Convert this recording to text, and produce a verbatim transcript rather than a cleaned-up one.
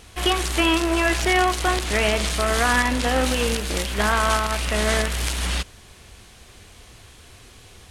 Can spin yourself on thread, for I'm the weaver's daughter.